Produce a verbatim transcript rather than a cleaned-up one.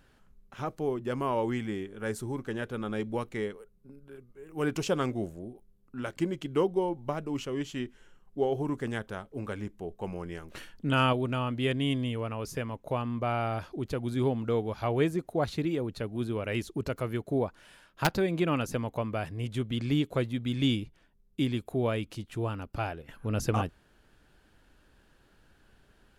hapo jamaa wawili, Rais Uhuru Kenyatta na naibu wake, walitoshana nguvu, lakini kidogo bado ushawishi wa Uhuru Kenyatta ungalipo kwa maoni yangu. Na unawaambia nini wanaosema kwamba uchaguzi huo mdogo hawezi kuashiria uchaguzi wa rais utakavyokuwa? Hata wengine wanasema kwamba ni Jubilee kwa Jubilee ilikuwa ikichuana pale. Unasemaje?